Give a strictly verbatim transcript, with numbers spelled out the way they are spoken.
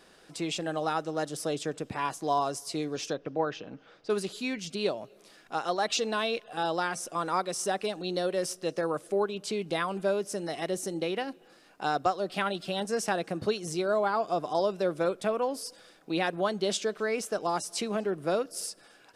and allowed the legislature to pass laws to restrict abortion. So it was a huge deal. Uh, election night, uh, last on August second, we noticed that there were forty-two downvotes in the Edison data. Uh, Butler County, Kansas had a complete zero out of all of their vote totals. We had one district race that lost two hundred votes.